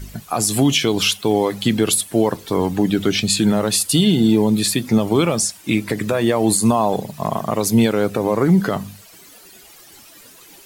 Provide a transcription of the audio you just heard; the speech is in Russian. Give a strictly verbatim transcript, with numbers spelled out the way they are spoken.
озвучил, что киберспорт будет очень сильно расти, и он действительно вырос. И когда я узнал размеры этого рынка,